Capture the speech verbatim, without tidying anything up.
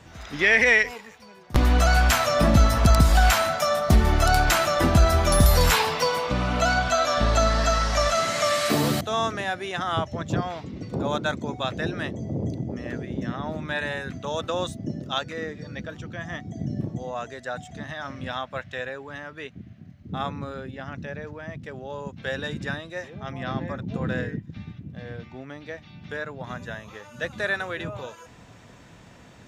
ये है दोस्तों, मैं अभी यहाँ पहुँचा हूँ गवादर को बातिल में। मैं अभी यहाँ हूँ, मेरे दो दोस्त आगे निकल चुके हैं, वो आगे जा चुके हैं। हम यहाँ पर ठहरे हुए हैं। अभी हम यहाँ ठहरे हुए हैं कि वो पहले ही जाएंगे, हम यहाँ पर थोड़े घूमेंगे फिर वहाँ जाएंगे। देखते रहना वीडियो को।